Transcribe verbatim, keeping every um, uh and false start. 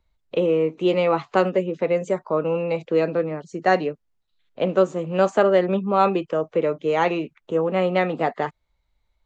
eh, tiene bastantes diferencias con un estudiante universitario. Entonces, no ser del mismo ámbito, pero que, hay, que una dinámica te